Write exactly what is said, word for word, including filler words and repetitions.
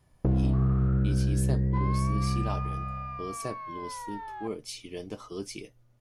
一、以及塞浦路斯希腊人和塞浦路斯土耳其人的和解。